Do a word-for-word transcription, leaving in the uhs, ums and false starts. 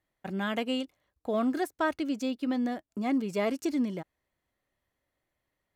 കർണാടകയിൽ കോൺഗ്രസ് പാർട്ടി വിജയിക്കുമെന്ന് ഞാൻ വിചാരിച്ചിരുന്നില്ല.